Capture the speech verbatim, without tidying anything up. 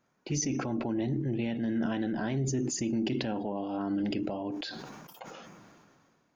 Diese Komponenten werden in einen einsitzigen Gitterrohrrahmen gebaut.